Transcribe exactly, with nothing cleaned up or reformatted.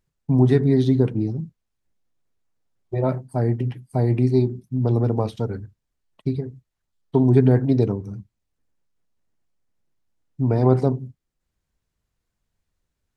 मुझे पीएचडी करनी है। मेरा आईआईटी आईआईटी से मतलब मेरा मास्टर है। ठीक है। तो मुझे नेट नहीं देना होता है। मैं मतलब